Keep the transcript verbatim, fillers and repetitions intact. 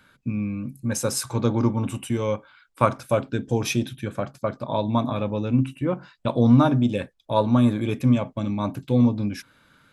Hmm, mesela Skoda grubunu tutuyor, farklı farklı Porsche'yi tutuyor, farklı farklı Alman arabalarını tutuyor. Ya onlar bile Almanya'da üretim yapmanın mantıklı olmadığını düşünüyor.